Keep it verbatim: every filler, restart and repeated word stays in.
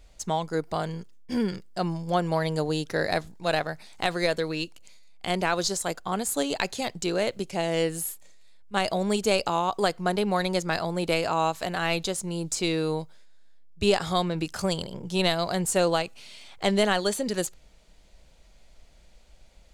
small group on um, one morning a week or ev- whatever, every other week. And I was just like, honestly, I can't do it because my only day off, like Monday morning is my only day off, and I just need to be at home and be cleaning, you know? And so like, and then I listened to this